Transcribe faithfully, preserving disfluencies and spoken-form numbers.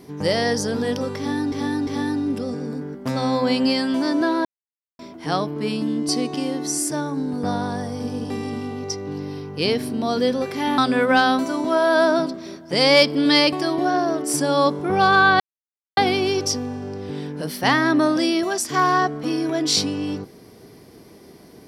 There's a little can can candle glowing in the night, helping to give some light. If more little candles around the world, they'd make the world so bright. Her family was happy when she